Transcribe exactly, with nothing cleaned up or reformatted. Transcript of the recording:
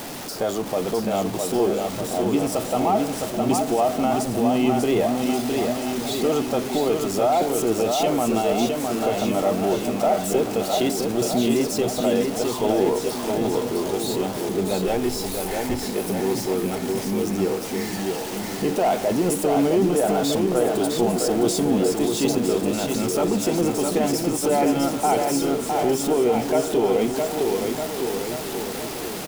Скажу подробно об условиях. Бизнес-автомат бесплатно в ноябре. Что же такое это за акция, зачем она и как она работает? Акция это в честь восьмилетия проекта Холлоуоркс. Вы все догадались, это было сложно не сделать. Итак, одиннадцатого ноября нашему проекту исполнится восемь лет. И в честь этого знаменательного события мы запускаем специальную акцию, по условиям которой